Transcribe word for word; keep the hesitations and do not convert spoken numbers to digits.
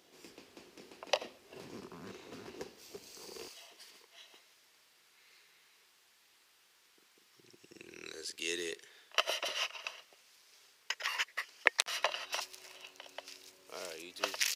Let's get it. Alright, you just